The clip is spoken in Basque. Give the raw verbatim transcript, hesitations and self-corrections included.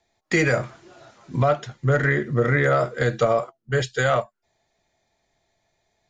Tira, bat berri berria eta bestea.